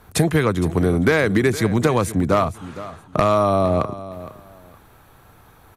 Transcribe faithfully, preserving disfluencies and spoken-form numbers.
창피해가지고 보내는데 미래 씨가 문자가 왔습니다. 아,